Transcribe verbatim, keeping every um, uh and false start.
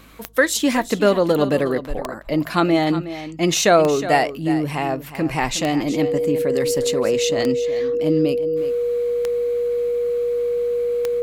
First, you have to build a little bit of rapport and come in and show that you have compassion and empathy for their situation and make